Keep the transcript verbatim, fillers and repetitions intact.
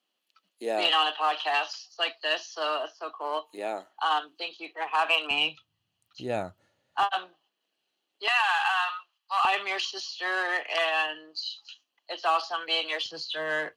yeah. being on a podcast like this. So it's so cool. Yeah. Um, thank you for having me. Yeah. Um, yeah. Um, well, I'm your sister, and it's awesome being your sister.